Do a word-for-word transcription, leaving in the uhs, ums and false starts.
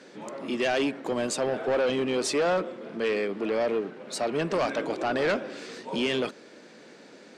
Y de ahí comenzamos por Avenida Universidad, eh, Boulevard Sarmiento hasta Costanera, y en los